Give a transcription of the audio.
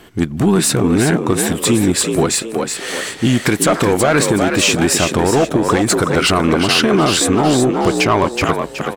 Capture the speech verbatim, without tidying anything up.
відбулися в неконституційний спосіб. І тридцятого вересня дві тисячі десятого року українська державна машина знову почала працювати.